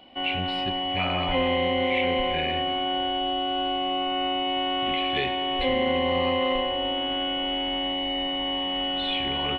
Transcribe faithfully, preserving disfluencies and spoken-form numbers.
Je ne sais pas où je vais. Il fait tout noir sur le